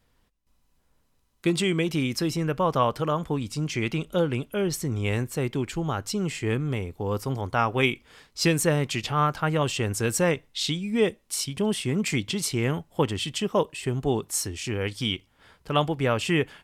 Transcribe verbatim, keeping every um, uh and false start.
根据媒体最新的报道，特朗普已经决定二零二四年再度出马竞选美国总统大位，现在只差他要选择在十一月期中选举之前或者是之后宣布此事而已。特朗普表示，